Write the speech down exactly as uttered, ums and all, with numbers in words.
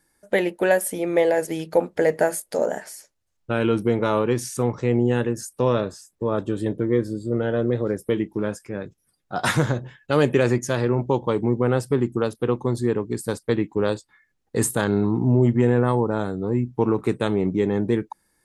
Películas sí me las vi completas todas. La de los Vengadores son geniales todas, todas. Yo siento que eso es una de las mejores películas que hay. Ah, no, mentiras, exagero un poco. Hay muy buenas películas, pero considero que estas películas están muy bien elaboradas, ¿no? Y por lo que también vienen del